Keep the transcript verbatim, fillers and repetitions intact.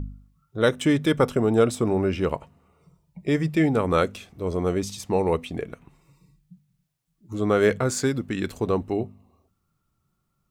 L'actualité patrimoniale selon les Gira. Éviter une arnaque dans un investissement loi Pinel. Vous en avez assez de payer trop d'impôts?